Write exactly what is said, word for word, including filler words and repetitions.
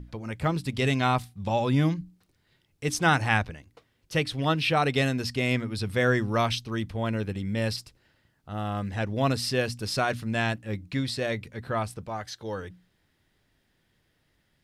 But when it comes to getting off volume, it's not happening. Takes one shot again in this game. It was a very rushed three-pointer that he missed. Um, had one assist. Aside from that, a goose egg across the box score.